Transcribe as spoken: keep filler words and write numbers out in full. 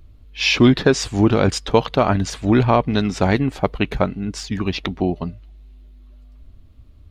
Schulthess wurde als Tochter eines wohlhabenden Seidenfabrikanten in Zürich geboren.